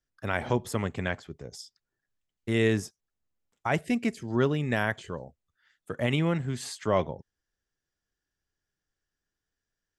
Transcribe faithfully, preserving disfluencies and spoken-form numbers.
and I hope someone connects with this, is I think it's really natural for anyone who's struggled